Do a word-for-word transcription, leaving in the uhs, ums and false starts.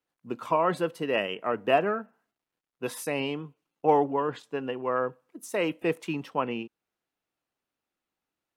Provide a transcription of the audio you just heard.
the cars of today are better, the same, or worse than they were, let's say, fifteen, twenty